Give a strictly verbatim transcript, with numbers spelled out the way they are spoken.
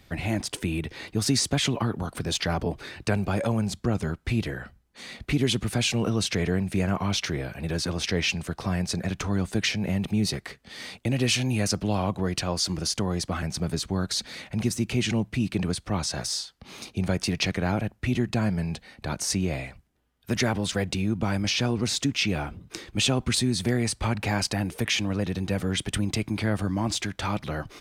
enhanced feed, you'll see special artwork for this Drabble done by Owen's brother, Peter. Peter's a professional illustrator in Vienna, Austria, and he does illustration for clients in editorial fiction and music. In addition, he has a blog where he tells some of the stories behind some of his works and gives the occasional peek into his process. He invites you to check it out at peter diamond dot c a. The Drabble's read to you by Michelle Restuccia. Michelle pursues various podcast and fiction-related endeavors between taking care of her monster toddler